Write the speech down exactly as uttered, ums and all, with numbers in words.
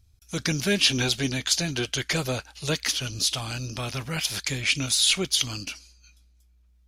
The convention has been extended to cover Liechtenstein by the ratification of Switzerland.